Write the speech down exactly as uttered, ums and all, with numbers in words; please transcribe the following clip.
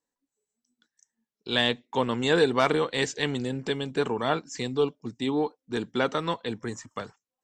La economía del barrio es eminentemente rural, siendo el cultivo del plátano el principal.